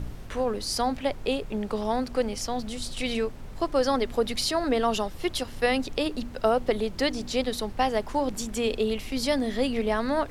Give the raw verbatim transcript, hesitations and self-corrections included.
pour le sample et une grande connaissance du studio. Proposant des productions mélangeant future funk et hip-hop, les deux D J ne sont pas à court d'idées et ils fusionnent régulièrement